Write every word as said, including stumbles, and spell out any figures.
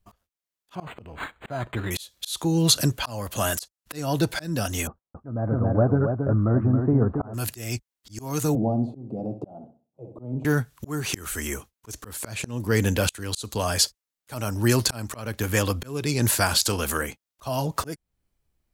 Hospitals, factories, schools, and power plants, they all depend on you. No matter the weather, weather emergency, or time of day, you're the ones who get it done. At Grainger, we're here for you with professional-grade industrial supplies. Count on real-time product availability and fast delivery. Call, click.